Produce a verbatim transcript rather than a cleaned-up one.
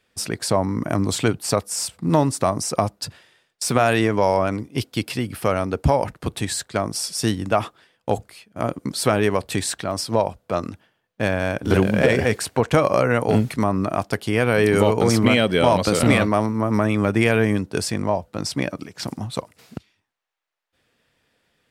liksom ändå slutsats någonstans att Sverige var en icke-krigförande part på Tysklands sida och uh, Sverige var Tysklands vapen eh, exportör och mm. man attackerar ju vapensmed, och inv- ja, vapensmed. Man, man, man invaderar ju inte sin vapensmed liksom och så.